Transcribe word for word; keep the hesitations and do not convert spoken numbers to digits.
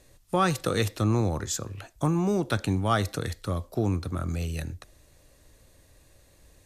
vaihtoehto nuorisolle. On muutakin vaihtoehtoa kuin tämä meidän